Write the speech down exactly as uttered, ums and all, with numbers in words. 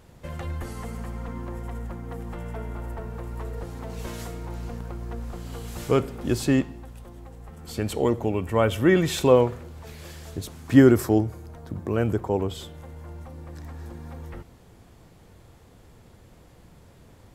But you see, since oil color dries really slow, it's beautiful to blend the colors.